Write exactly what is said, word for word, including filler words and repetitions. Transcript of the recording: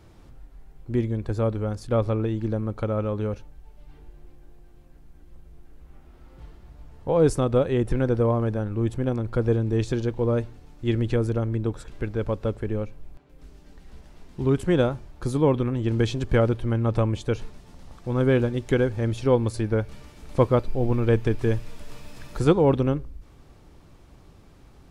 Bir gün tesadüfen silahlarla ilgilenme kararı alıyor. O esnada eğitimine de devam eden Ludmila'nın kaderini değiştirecek olay yirmi iki Haziran bin dokuz yüz kırk bir'de patlak veriyor. Ludmila, Kızıl Ordu'nun yirmi beşinci Piyade Tümenine atanmıştır. Ona verilen ilk görev hemşire olmasıydı. Fakat o bunu reddetti. Kızıl Ordu'nun